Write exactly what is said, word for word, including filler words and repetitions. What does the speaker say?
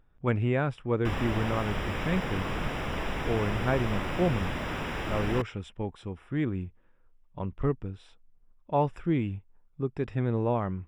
When he asked whether he were not at Dushenka's, or in hiding at Fomin's, Alyosha spoke so freely, on purpose. All three looked at him in alarm.